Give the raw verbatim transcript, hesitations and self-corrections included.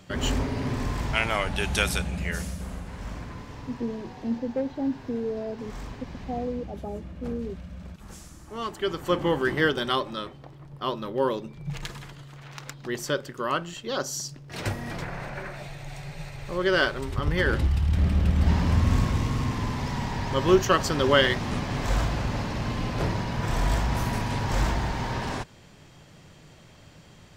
I don't know, it does it in here. The introduction period is typically about two weeks. Well, it's good to flip over here than out in the out in the world. Reset to garage? Yes. Oh, look at that. I'm I'm here. My blue truck's in the way.